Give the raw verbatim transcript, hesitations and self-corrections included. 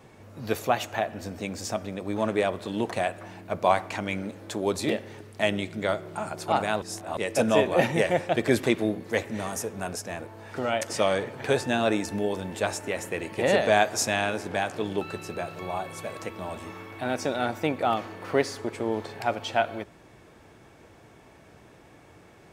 The flash patterns and things are something that we want to be able to look at a bike coming towards you. Yeah. And you can go, ah, oh, it's one ah, of ours. Yeah, it's a Nogla. Yeah, because people recognise it and understand it. Great. So personality is more than just the aesthetic. It's yeah. about the sound, it's about the look, it's about the light, it's about the technology. And that's it. And I think uh, Chris, which we'll have a chat with